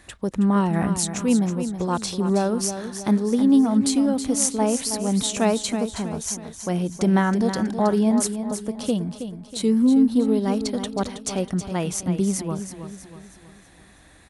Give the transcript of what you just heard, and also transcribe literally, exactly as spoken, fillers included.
with mire and streaming with blood, he rose, and leaning on two of his slaves, went straight to the palace, where he demanded an audience of the king, to whom he related what had taken place in these words.